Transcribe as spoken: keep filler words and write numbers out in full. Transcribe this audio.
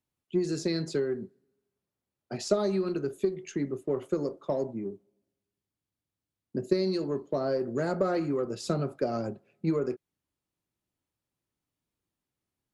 Jesus answered, I saw you under the fig tree before Philip called you. Nathanael replied, Rabbi, you are the Son of God. You are the